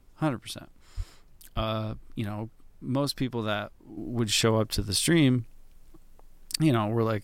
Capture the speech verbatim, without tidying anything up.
one hundred percent. Uh, you know, most people that would show up to the stream, you know, were like,